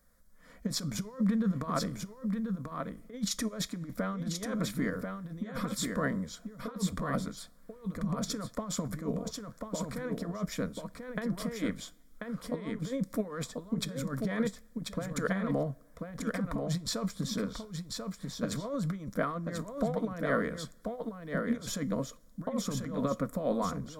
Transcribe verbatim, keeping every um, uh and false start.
It's absorbed into the body. It's absorbed into the body. H two S can be found H two S in the atmosphere, found in the near atmosphere, hot springs, near hot deposits, combustion of fossil fuels, of fossil volcanic fuels, eruptions, volcanic and eruptions, caves, and caves. Along the forest, which has organic, which plant or animal, plant or decomposing substances, substances, as well as being found near well fault line areas. Fault line areas. Radio signals also build up at fault lines.